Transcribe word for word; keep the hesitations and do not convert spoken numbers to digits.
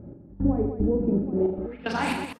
Why are you working for me? Because I